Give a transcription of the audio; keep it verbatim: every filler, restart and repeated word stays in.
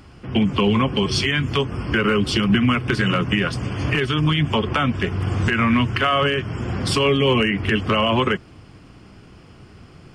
punto uno por ciento de reducción de muertes en las vías. Eso es muy importante, pero no cabe solo en que el trabajo